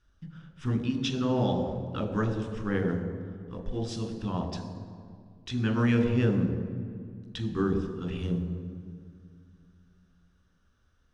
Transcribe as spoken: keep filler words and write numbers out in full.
From each and all, a breath of prayer, a pulse of thought, to memory of him, to birth of him.